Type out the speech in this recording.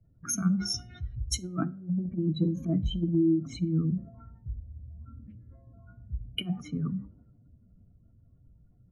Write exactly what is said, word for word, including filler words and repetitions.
access to any of the pages that you need to get to.